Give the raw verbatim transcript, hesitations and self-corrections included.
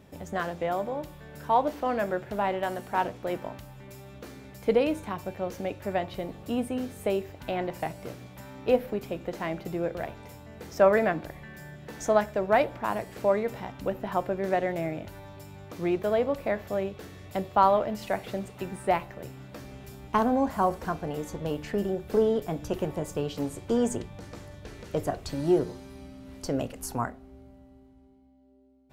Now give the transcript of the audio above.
is not available, call the phone number provided on the product label. Today's topicals make prevention easy, safe, and effective if we take the time to do it right. So remember, select the right product for your pet with the help of your veterinarian. Read the label carefully and follow instructions exactly. Animal health companies have made treating flea and tick infestations easy. It's up to you to make it smart.